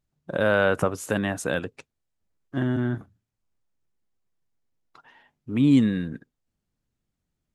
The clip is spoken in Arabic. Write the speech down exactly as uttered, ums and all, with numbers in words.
آه طب استني أسألك. آه مين